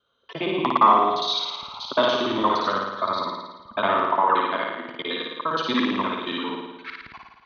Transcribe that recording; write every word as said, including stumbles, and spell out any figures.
Taking models, especially military custom, that are already educated, first thing you want to do